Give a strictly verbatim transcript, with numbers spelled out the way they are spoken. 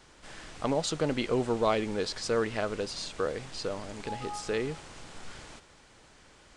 I'm also going to be overriding this because I already have it as a spray, so I'm going to hit save.